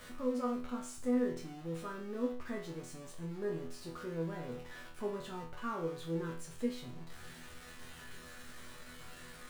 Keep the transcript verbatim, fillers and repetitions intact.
Suppose our posterity will find no prejudices and limits to clear away, for which our powers were not sufficient.